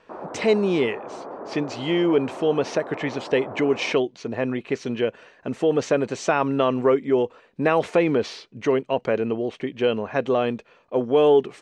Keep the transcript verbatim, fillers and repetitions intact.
Ten years since you and former Secretaries of State George Shultz and Henry Kissinger and former Senator Sam Nunn wrote your now famous joint op-ed in the Wall Street Journal, headlined "A World